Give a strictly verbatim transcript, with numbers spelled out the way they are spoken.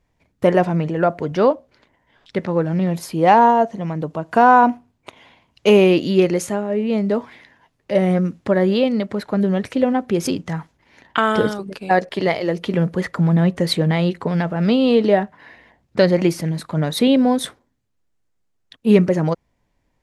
Entonces la familia lo apoyó, le pagó la universidad, se lo mandó para acá, eh, y él estaba viviendo em, por ahí, en, pues cuando uno alquila una piecita. Entonces Ah, él, ok. alquila, él alquiló pues como una habitación ahí con una familia. Entonces listo, nos conocimos y empezamos.